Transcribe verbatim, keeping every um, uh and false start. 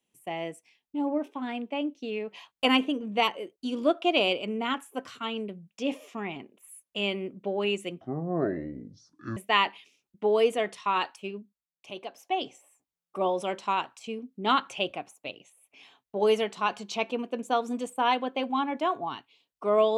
Says, "No, we're fine, thank you." And I think that uh, you look at it, and that's the kind of difference in boys and Girls. is that boys are taught to take up space. Girls are taught to not take up space. Boys are taught to check in with themselves and decide what they want or don't want. Girls